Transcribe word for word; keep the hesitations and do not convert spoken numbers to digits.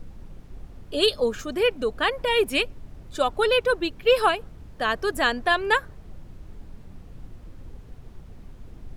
এই ওষুধের দোকানটায় যে চকোলেটও বিক্রি হয় তা তো জানতাম না!